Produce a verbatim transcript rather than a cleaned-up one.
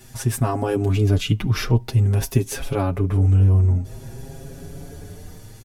Asi s náma je možný začít už od investic v řádu dvou milionů.